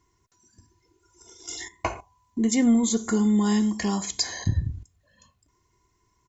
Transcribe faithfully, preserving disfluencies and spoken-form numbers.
где музыка minecraft